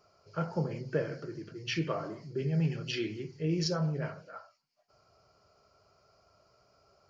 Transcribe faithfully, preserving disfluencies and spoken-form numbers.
Ha come interpreti principali Beniamino Gigli e Isa Miranda.